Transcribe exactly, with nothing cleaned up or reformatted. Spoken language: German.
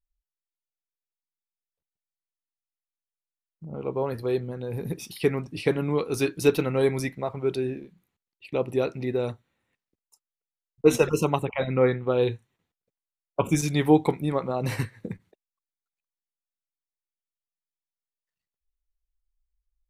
Ja, ich glaube auch nicht, weil ich meine, ich kenne ich kenne nur, also selbst wenn er neue Musik machen würde, ich glaube, die alten Lieder, besser, besser macht er keine neuen, weil auf dieses Niveau kommt niemand mehr an.